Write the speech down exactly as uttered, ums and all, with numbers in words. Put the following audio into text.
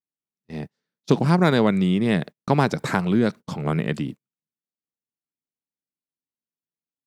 นะสุขภาพเราในวันนี้เนี่ยก็มาจากทางเลือกของเราในอดีต